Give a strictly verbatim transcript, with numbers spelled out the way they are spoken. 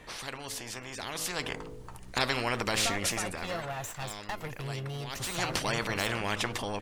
incredible season. He's honestly like having one of the best shooting seasons ever. Um, like watching him play every night and watch him pull up